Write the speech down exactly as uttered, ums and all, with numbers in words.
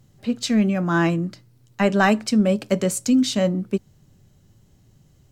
Picture in your mind, I'd like to make a distinction between